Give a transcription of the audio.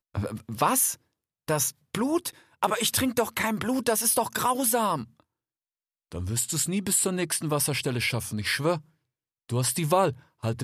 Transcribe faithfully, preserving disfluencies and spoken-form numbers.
Was? Das Blut? Aber ich trinke doch kein Blut, das ist doch grausam. Dann wirst du es nie bis zur nächsten Wasserstelle schaffen, ich schwör. Du hast die Wahl, halte